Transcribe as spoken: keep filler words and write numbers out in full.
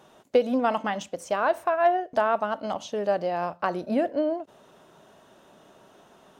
Berlin war nochmal ein Spezialfall. Da warten auch Schilder der Alliierten.